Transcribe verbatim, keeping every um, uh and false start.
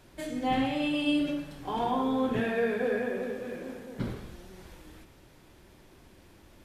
His name on earth.